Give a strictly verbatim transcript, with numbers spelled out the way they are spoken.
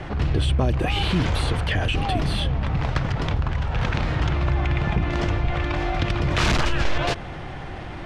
despite the heaps of casualties.